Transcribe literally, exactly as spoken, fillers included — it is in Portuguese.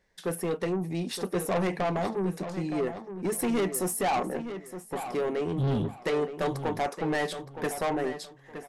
Tipo assim, eu tenho visto o pessoal reclamar muito que... Isso em rede social, né? Porque eu nem tenho tanto contato com o médico pessoalmente.